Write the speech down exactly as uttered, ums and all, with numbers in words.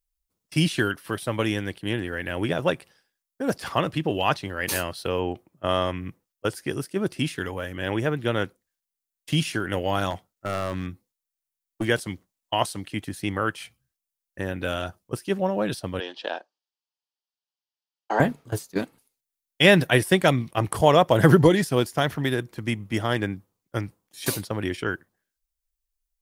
t-shirt for somebody in the community right now. We got like we have a ton of people watching right now, so um, let's get let's give a t-shirt away, man. We haven't done a t-shirt in a while. Um, we got some awesome Q two C merch, and uh, let's give one away to somebody in chat. All right, let's do it. And I think I'm I'm caught up on everybody, so it's time for me to to be behind and and shipping somebody a shirt.